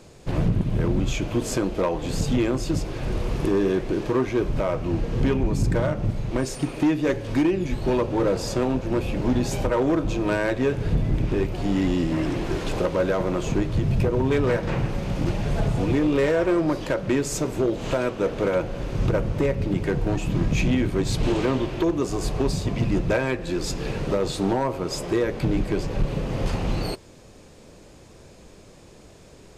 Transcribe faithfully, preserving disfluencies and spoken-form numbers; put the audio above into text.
É o Instituto Central de Ciências, é, projetado pelo Oscar, mas que teve a grande colaboração de uma figura extraordinária é, que, que trabalhava na sua equipe, que era o Lelé. O Lelé era uma cabeça voltada para para a técnica construtiva, explorando todas as possibilidades das novas técnicas.